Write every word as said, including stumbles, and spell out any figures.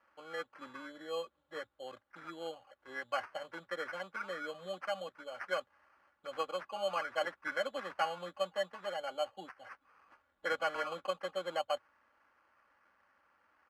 un equilibrio deportivo eh, bastante interesante y me dio mucha motivación. Nosotros como Manizales, primero pues estamos muy contentos de ganar las justas, pero también muy contentos de la participación